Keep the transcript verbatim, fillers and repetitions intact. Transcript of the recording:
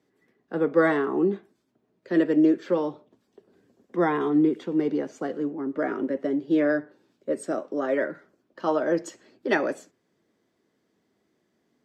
of a brown, kind of a neutral brown, neutral, maybe a slightly warm brown, but then here it's a lighter color. It's, you know, it's